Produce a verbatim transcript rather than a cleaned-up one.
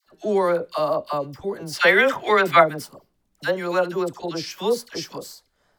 or uh, important tzarich or a dvar mitzvah. Then you're allowed to do what's called a shvus to shvus.